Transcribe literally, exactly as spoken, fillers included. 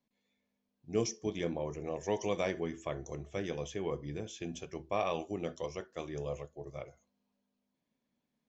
No es podia moure en el rogle d'aigua i fang on feia la seua vida sense topar alguna cosa que li la recordara.